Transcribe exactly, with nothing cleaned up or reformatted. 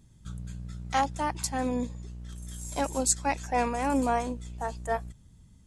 At that time it was quite clear in my own mind that the